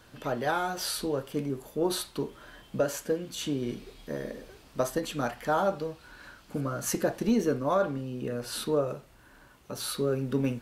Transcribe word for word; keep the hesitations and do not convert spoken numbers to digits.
palhaço, aquele rosto bastante, é, bastante marcado, com uma cicatriz enorme, e a sua, a sua indumentária